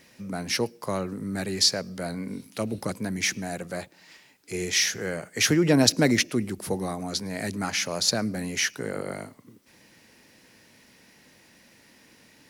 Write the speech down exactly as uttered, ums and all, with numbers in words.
sokkal merészebben, tabukat nem ismerve, és, és hogy ugyanezt meg is tudjuk fogalmazni egymással szemben is.